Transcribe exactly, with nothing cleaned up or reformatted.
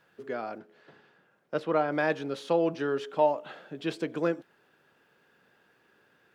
of God. That's what I imagine the soldiers caught, just a glimpse